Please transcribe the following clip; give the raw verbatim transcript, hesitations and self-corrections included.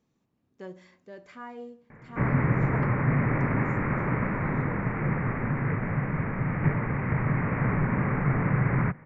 the the Thai Thai fried tofu